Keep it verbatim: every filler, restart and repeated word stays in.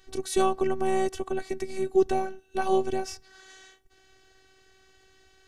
construcción, con los maestros, con la gente que ejecuta las obras.